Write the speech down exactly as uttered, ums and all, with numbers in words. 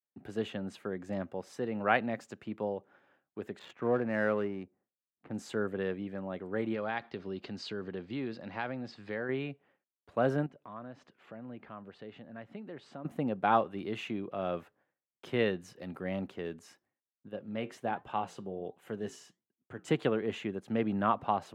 positions, for example, sitting right next to people with extraordinarily conservative, even like radioactively conservative views, and having this very pleasant, honest, friendly conversation. And I think there's something about the issue of kids and grandkids that makes that possible for this particular issue that's maybe not possible